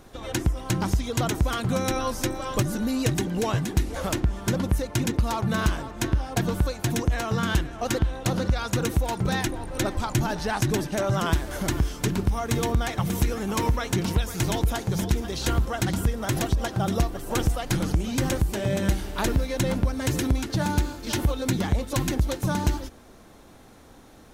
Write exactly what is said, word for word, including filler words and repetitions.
I see a lot of fine girls, but to me you're the one. Huh. Let me take you to cloud nine, ever faithful airline. Other other guys better fall back like Papa Josco's hairline. Huh. We can party all night, I'm feeling alright. Your dress is all tight, your skin they shine bright like sin. I touch like I love at first sight. Cause me at a fair, I don't know your name, but nice to meet ya. You should follow me, I ain't talking Twitter.